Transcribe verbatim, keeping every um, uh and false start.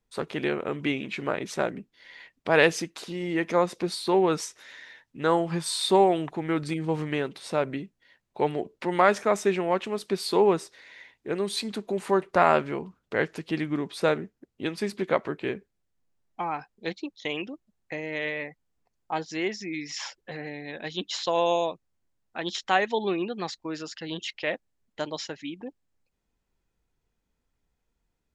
só aquele ambiente mais, sabe? Parece que aquelas pessoas não ressoam com o meu desenvolvimento, sabe? Como, por mais que elas sejam ótimas pessoas, eu não sinto confortável perto daquele grupo, sabe? E eu não sei explicar por quê. Ah, eu te entendo. É, às vezes é, a gente só a gente está evoluindo nas coisas que a gente quer da nossa vida